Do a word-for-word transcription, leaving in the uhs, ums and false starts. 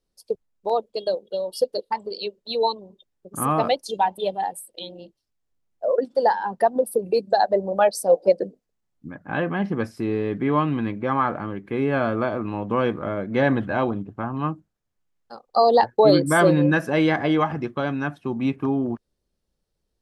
اختبار كده، ووصلت لحد بي واحد، بس ما اه. كملتش بعديها بقى يعني. قلت لا، هكمل في البيت بقى بالممارسة وكده. اي ماشي، بس بي واحد من الجامعة الأمريكية، لا الموضوع يبقى جامد أوي، انت فاهمة. اه لا، سيبك كويس بقى من يعني. الناس، اي اي واحد يقيم نفسه بي اتنين